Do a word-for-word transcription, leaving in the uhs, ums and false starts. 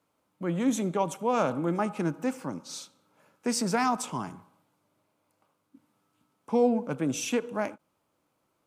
We're using God's word and we're making a difference. This is our time. Paul had been shipwrecked.